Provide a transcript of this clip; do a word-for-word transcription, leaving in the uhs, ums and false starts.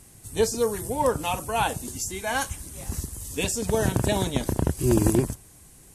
This is a reward, not a bribe. Did you see that? Yeah. This is where I'm telling you. Mm-hmm.